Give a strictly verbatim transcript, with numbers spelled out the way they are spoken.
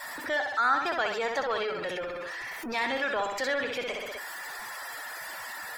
ആകെ വയ്യാത്ത പോലെ ഉണ്ടല്ലോ. ഞാനൊരു ഡോക്ടറെ വിളിക്കട്ടെ?